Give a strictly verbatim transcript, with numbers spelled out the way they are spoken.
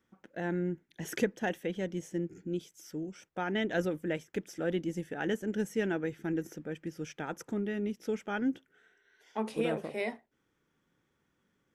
Ähm, es gibt halt Fächer, die sind nicht so spannend. Also vielleicht gibt es Leute, die sich für alles interessieren, aber ich fand jetzt zum Beispiel so Staatskunde nicht so spannend. Okay, Oder okay.